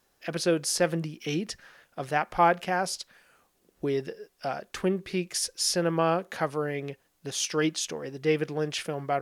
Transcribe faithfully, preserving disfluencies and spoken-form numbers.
episode seventy-eight of that podcast with uh, Twin Peaks Cinema covering The Straight Story, the David Lynch film about